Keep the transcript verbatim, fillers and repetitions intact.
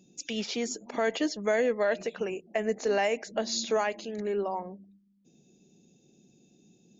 This species perches very vertically and its legs are strikingly long.